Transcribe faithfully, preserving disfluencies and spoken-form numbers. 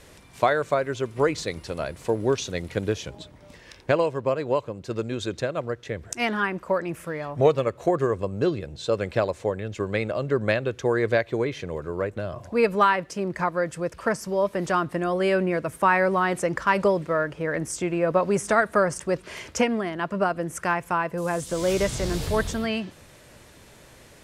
Firefighters are bracing tonight for worsening conditions. Hello, everybody. Welcome to the News at ten. I'm Rick Chambers. And I'm Courtney Friel. More than a quarter of a million Southern Californians remain under mandatory evacuation order right now. We have live team coverage with Chris Wolf and John Fenolio near the fire lines and Kai Goldberg here in studio. But we start first with Tim Lin up above in Sky five, who has the latest and unfortunately